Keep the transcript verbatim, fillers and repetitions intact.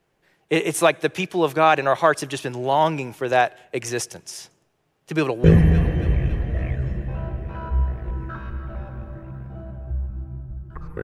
It's like the people of God in our hearts have just been longing for that existence, to be able to will.